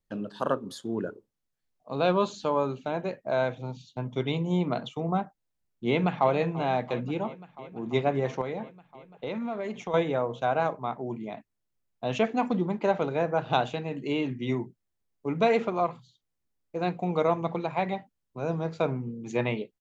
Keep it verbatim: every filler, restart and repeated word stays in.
عشان نتحرك بسهولة. والله بص، هو الفنادق آه، في سانتوريني مقسومة، يا إما حوالين آه، كالديرا، ودي غالية شوية، يا إما بعيد شوية وسعرها معقول يعني. أنا شايف ناخد يومين كده في الغابة عشان الإيه الفيو، والباقي في الأرخص. كده نكون جربنا كل حاجة من غير ما نكسر الميزانية.